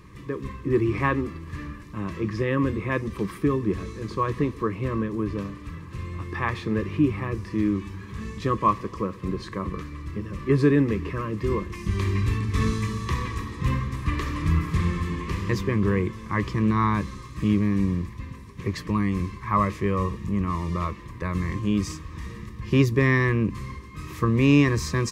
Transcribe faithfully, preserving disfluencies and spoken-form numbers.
that, that he hadn't uh, examined, hadn't fulfilled yet. And so I think for him it was a, a passion that he had to jump off the cliff and discover. You know, is it in me? Can I do it? It's been great. I cannot even explain how I feel, you know, about that man. He's he's been, for me, in a sense,